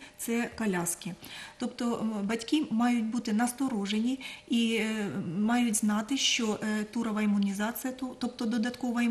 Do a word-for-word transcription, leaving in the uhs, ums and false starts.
– це коляски. Тобто батьки мають бути насторожені і мають знати, що турова імунізація, тобто додаткова імунізація,